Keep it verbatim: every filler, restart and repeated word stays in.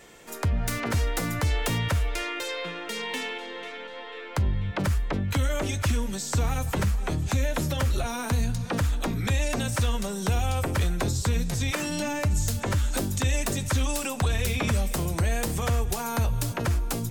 Girl, you kill me softly, hips don't lie. A midnight summer love in the city lights. Addicted to the way you're forever wild.